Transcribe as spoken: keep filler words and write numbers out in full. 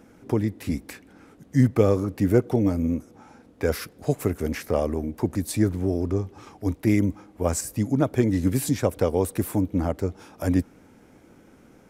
Politik über die Wirkungen der Hochfrequenzstrahlung publiziert wurde und dem, was die unabhängige Wissenschaft herausgefunden hatte, eine